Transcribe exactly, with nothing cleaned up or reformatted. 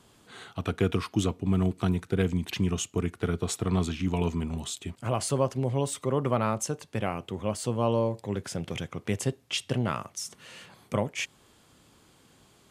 a také trošku zapomenout na některé vnitřní rozpory, které ta strana zažívala v minulosti. Hlasovat mohlo skoro dvanáct set Pirátů. Hlasovalo, kolik jsem to řekl, pět set čtrnáct. Proč?